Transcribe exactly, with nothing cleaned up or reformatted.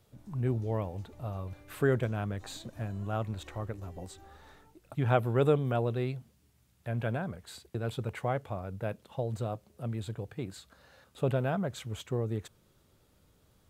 new world of freudynamics and loudness target levels. You have rhythm, melody, and dynamics. That's the tripod that holds up a musical piece. So dynamics restore the